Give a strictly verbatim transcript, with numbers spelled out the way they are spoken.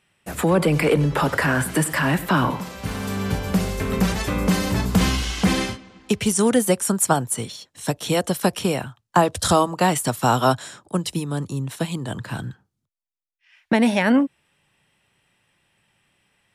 Der VordenkerInnen-Podcast des K f V. Episode sechsundzwanzig. Verkehrter Verkehr. Albtraum Geisterfahrer und wie man ihn verhindern kann. Meine Herren,